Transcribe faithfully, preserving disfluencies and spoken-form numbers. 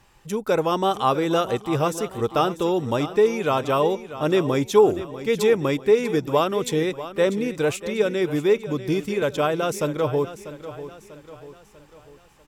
રજૂ કરવામાં આવેલા ઐતિહાસિક વૃત્તાંતો મેઈતેઈ રાજાઓ અને મૈચોઉ, કે જે મેઈતેઈ વિદ્વાનો છે, તેમની દ્રષ્ટિ અને વિવેકબુદ્ધિથી રચાયેલા સંગ્રહો